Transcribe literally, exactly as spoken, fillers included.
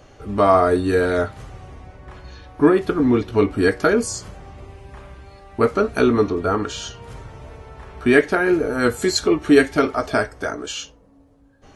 by uh, greater multiple projectiles, weapon, elemental damage, projectile, uh, physical projectile attack damage.